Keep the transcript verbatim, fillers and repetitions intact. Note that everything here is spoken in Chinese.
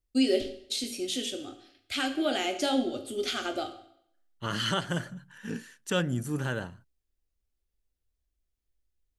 无语的事情是什么？他过来叫我租他的。啊，叫你租他的